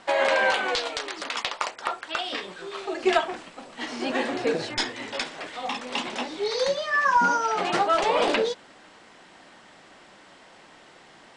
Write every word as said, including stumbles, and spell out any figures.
Okay. Look at all. Did you get a picture?